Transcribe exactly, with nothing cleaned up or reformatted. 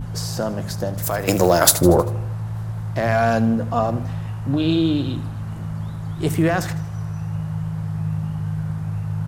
some extent fighting the last war. And um, we, if you ask